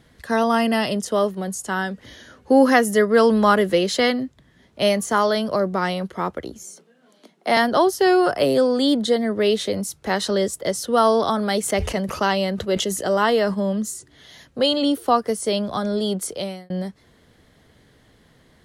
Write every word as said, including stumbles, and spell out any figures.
Carolina in twelve months time who has the real motivation in selling or buying properties. And also a lead generation specialist as well on my second client, which is Elia Homes, mainly focusing on leads in